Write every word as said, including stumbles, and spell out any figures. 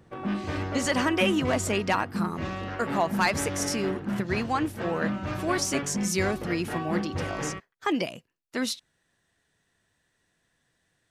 Visit Hyundai U S A dot com or call five six two, three one four, four six zero three for more details. Hyundai, there's